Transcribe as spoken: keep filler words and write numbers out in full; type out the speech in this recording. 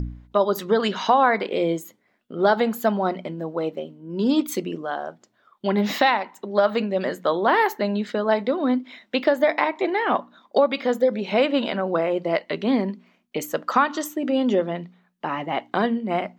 But what's really hard is loving someone in the way they need to be loved, when in fact, loving them is the last thing you feel like doing because they're acting out or because they're behaving in a way that, again, is subconsciously being driven by that unmet